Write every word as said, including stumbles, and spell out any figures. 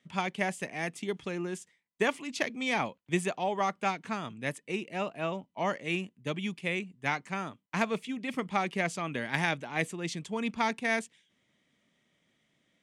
podcast to add to your playlist, definitely check me out. Visit all rock dot com. That's A L L R A W K dot com. I have a few different podcasts on there. I have the Isolation twenty podcast,